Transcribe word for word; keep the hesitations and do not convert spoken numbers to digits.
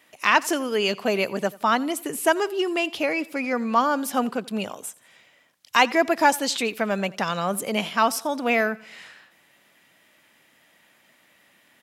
absolutely equate it with a fondness that some of you may carry for your mom's home-cooked meals. I grew up across the street from a McDonald's in a household where